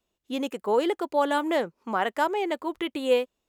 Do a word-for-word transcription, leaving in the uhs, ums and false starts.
இன்னிக்கு கோயிலுக்கு போலாம்னு மறக்காம என்ன கூப்ட்டுட்டியே.